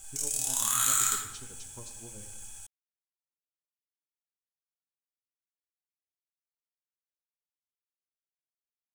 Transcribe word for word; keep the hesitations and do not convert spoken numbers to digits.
The old man never did the church passed away.